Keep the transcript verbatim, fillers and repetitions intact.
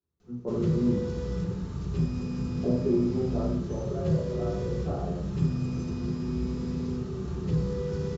falando de conteúdo voltado só para essa área.